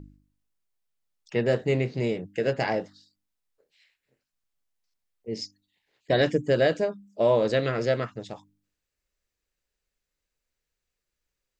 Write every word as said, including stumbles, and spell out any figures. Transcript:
كده اتنين اتنين، كده تعادل. اسم. تلاتة تلاتة، اه زي ما زي ما احنا، صح.